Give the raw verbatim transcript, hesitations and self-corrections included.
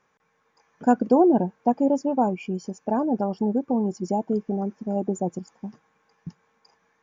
Как доноры, так и развивающиеся страны должны выполнить взятые финансовые обязательства.